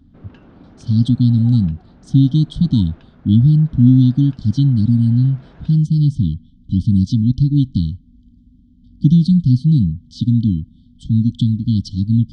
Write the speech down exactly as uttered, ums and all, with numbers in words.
사조가 넘는 세계 최대 외환 보유액을 가진 나라라는 환상에서 벗어나지 못하고 있다. 그들 중 다수는 지금도 중국 정부가 자금을